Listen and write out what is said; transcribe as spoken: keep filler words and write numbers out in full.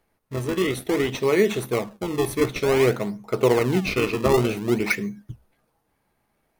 На заре истории человечества он был сверхчеловеком, которого Ницше ожидал лишь в будущем.